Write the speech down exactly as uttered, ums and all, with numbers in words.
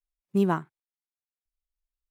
には